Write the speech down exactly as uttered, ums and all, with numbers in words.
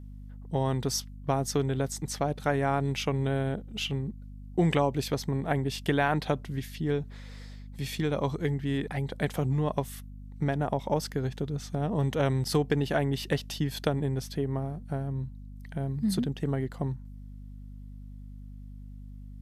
Und das war so in den letzten zwei, drei Jahren schon, äh, schon unglaublich, was man eigentlich gelernt hat, wie viel, wie viel da auch irgendwie einfach nur auf Männer auch ausgerichtet ist. Ja? Und ähm, so bin ich eigentlich echt tief dann in das Thema, ähm, ähm, mhm. zu dem Thema gekommen.